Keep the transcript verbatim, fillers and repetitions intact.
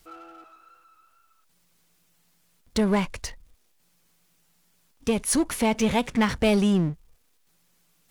Direct. Der Zug fährt direkt nach Berlin.